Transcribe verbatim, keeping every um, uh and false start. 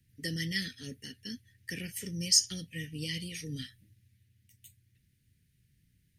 demanà al Papa que reformés el breviari romà.